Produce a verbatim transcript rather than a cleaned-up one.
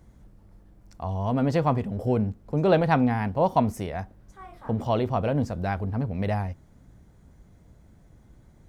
อ๋อมันไม่ใช่ความผิดของคุณคุณก็เลยไม่ทำงานเพราะว่าคอมเสียใช่ค่ะผมขอรีพอร์ตไปแล้วหนึ่งสัปดาห์คุณทำให้ผมไม่ได้